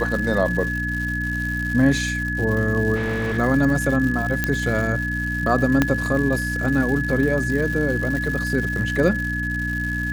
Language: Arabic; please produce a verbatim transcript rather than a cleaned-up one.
واحنا بنلعب برضه. ماشي. ولو انا مثلا ما عرفتش بعد ما انت تخلص انا اقول طريقة زيادة يبقى انا كده خسرت، مش كده؟